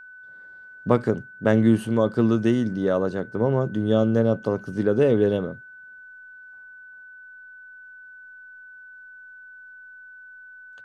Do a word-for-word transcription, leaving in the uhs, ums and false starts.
Bakın ben Gülsüm'ü akıllı değil diye alacaktım ama dünyanın en aptal kızıyla da evlenemem.